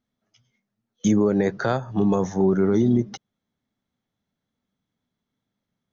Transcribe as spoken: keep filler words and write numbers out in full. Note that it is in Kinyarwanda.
iboneka mu mavuriro y'imiti